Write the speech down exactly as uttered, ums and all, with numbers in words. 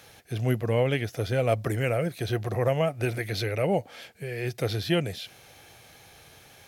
es muy probable que esta sea la primera vez que se programa desde que se grabó eh, estas sesiones.